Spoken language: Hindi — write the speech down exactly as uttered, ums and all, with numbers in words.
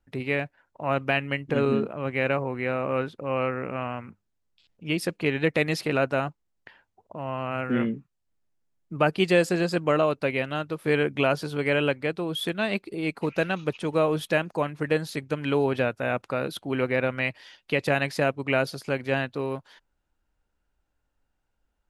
ठीक है। और बैडमिंटन हम्म। वगैरह हो गया, और और अम, यही सब खेले थे, टेनिस खेला था। और हम्म। बाकी जैसे जैसे बड़ा होता गया ना, तो फिर ग्लासेस वगैरह लग गया, तो उससे ना एक एक होता है ना बच्चों का, उस टाइम कॉन्फिडेंस एकदम लो हो जाता है आपका स्कूल वगैरह में, कि अचानक से आपको ग्लासेस लग जाएं तो